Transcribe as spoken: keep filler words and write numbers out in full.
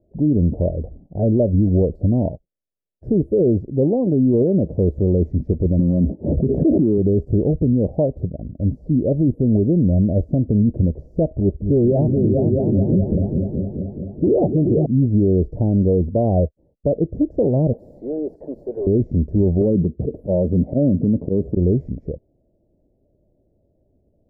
Greeting card. I love you, warts and all. Truth is, the longer you are in a close relationship with anyone, the trickier it is to open your heart to them and see everything within them as something you can accept with curiosity. We all think it's easier as time goes by, but it takes a lot of serious consideration to avoid the pitfalls inherent in a close relationship.